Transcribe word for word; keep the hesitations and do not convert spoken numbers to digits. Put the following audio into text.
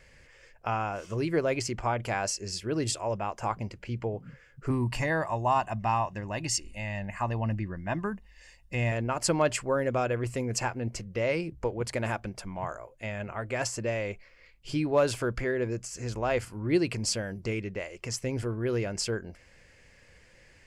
Uh, the Leave Your Legacy podcast is really just all about talking to people who care a lot about their legacy and how they want to be remembered, and not so much worrying about everything that's happening today, but what's going to happen tomorrow. And our guest today, he was for a period of his life really concerned day to day because things were really uncertain.